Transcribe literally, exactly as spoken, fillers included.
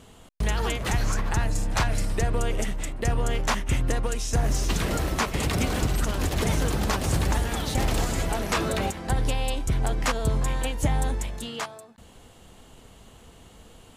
Now it us, us, us. That boy, that boy, that boy sus. Get the fun, that's a must. I don't trust. Okay, okay, oh cool, and Tokyo.